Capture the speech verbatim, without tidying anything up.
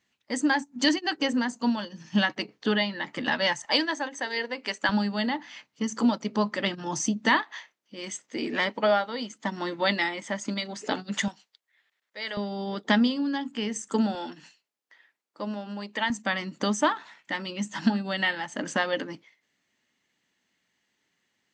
Es más, yo siento que es más como la textura en la que la veas. Hay una salsa verde que está muy buena, que es como tipo cremosita. Este, la he probado y está muy buena. Esa sí me gusta mucho. Pero también una que es como, como muy transparentosa, también está muy buena la salsa verde.